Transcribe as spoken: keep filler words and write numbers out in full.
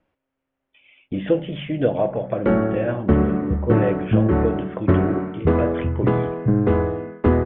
Ils sont issus d'un rapport parlementaire de nos collègues Jean-Claude Fruteau et Patrick Ollier.